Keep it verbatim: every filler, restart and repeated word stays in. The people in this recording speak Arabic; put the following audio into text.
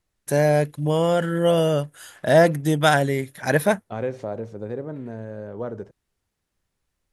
تاك مرة اكدب عليك، عارفها؟ عارف عارف ده تقريبا آه، وردة.